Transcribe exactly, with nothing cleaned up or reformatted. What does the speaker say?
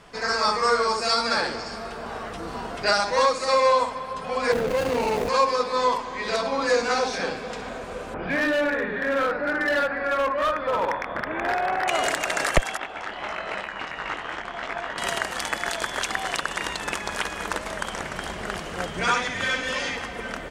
Siamo brojilo osamnaest. Da Kosovo bude ponovo slobodno i da bude naše. Živjeli, živjela Srbija, živjelo Kosovo! Dragi prijatelji,